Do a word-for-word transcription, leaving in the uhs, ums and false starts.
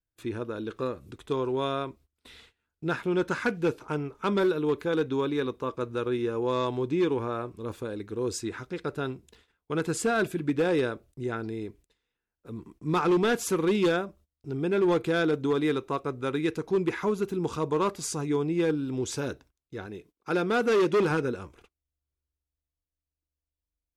في هذا اللقاء دكتور، ونحن نتحدث عن عمل الوكالة الدولية للطاقة الذرية ومديرها رافائيل جروسي حقيقة، ونتساءل في البداية يعني معلومات سرية من الوكالة الدولية للطاقة الذرية تكون بحوزة المخابرات الصهيونية الموساد، يعني على ماذا يدل هذا الأمر؟